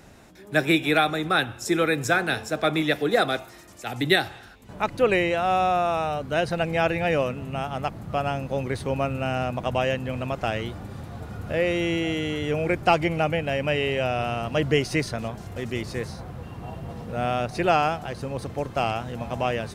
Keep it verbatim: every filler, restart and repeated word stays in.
Nakikiramay man si Lorenzana sa pamilya Kulyamat, sabi niya. Actually, uh, dahil sa nangyari ngayon na anak pa ng Congresswoman na Makabayan yung namatay, eh, yung red tagging namin ay may, uh, may basis, ano? May basis. Uh, sila ay sumusuporta, yung mga kabayan.